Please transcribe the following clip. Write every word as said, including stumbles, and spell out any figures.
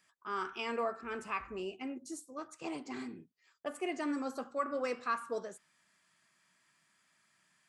uh, and or contact me, and just let's get it done. Let's get it done the most affordable way possible. That's